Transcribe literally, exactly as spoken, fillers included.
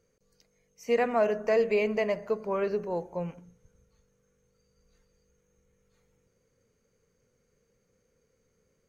சிரமறுத்தல் வேந்தனுக்குப் பொழுது போக்கும்.